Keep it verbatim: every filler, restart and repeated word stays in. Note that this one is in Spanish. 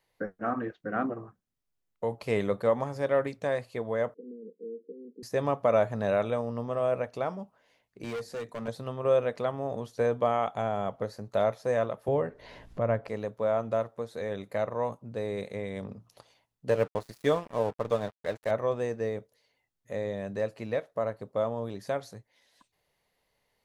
Esperando y esperando, hermano. Ok, lo que vamos a hacer ahorita es que voy a poner un sistema para generarle un número de reclamo y ese, con ese número de reclamo usted va a presentarse a la Ford para que le puedan dar pues el carro de, eh, de reposición o perdón, el, el carro de, de, eh, de alquiler para que pueda movilizarse.